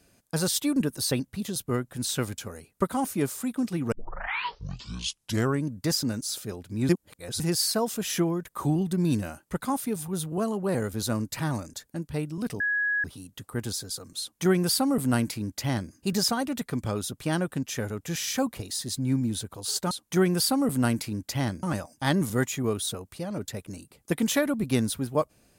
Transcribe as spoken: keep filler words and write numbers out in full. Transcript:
As a student at the Saint Petersburg Conservatory, Prokofiev frequently read with his daring, dissonance-filled music. With his self-assured, cool demeanor, Prokofiev was well aware of his own talent and paid little heed to criticisms. During the summer of nineteen ten, he decided to compose a piano concerto to showcase his new musical style. During the summer of nineteen ten, style and virtuoso piano technique. The concerto begins with what